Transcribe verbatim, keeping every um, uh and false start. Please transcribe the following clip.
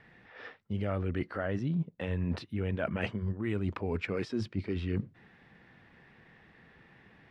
you go a little bit crazy and you end up making really poor choices because you